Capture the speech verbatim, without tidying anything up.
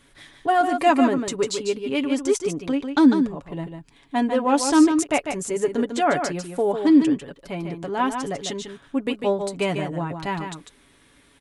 Well, the government to which he adhered was distinctly unpopular, and there was some expectancy that the majority of four hundred obtained at the last election would be altogether wiped out.